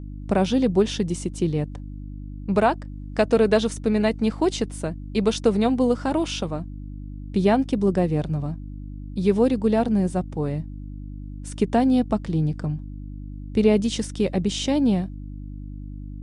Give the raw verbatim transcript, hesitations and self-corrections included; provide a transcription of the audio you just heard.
прожили больше десяти лет. Брак, который даже вспоминать не хочется, ибо что в нем было хорошего? Пьянки благоверного. Его регулярные запои. Скитания по клиникам. Периодические обещания